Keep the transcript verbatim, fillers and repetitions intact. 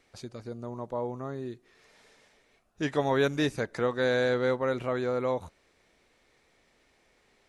situación de uno para uno y, y como bien dices, creo que veo por el rabillo del ojo